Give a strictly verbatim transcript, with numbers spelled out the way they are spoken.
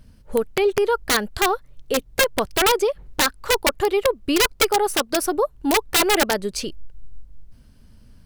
ହୋଟେଲଟିର କାନ୍ଥ ଏତେ ପତଳା ଯେ ପାଖ କୋଠରୀରୁ ବିରକ୍ତିକର ଶବ୍ଦ ସବୁ ମୋ କାନରେ ବାଜୁଛି।